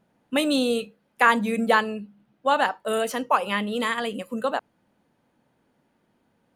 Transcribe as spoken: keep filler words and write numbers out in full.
ไม่มีการยืนยันว่าแบบ เออ ฉันปล่อยงานนี้นะ อะไรอย่างเงี้ย คุณก็แบบ